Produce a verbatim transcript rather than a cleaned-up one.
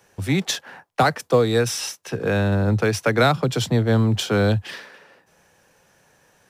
Tak, to jest, to jest ta gra, chociaż nie wiem, czy